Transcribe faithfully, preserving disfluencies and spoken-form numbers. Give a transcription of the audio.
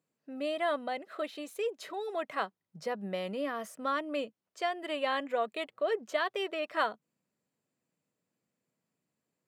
मेरा मन खुशी से झूम उठा जब मैंने आसमान में चंद्रयान रॉकेट को जाते देखा।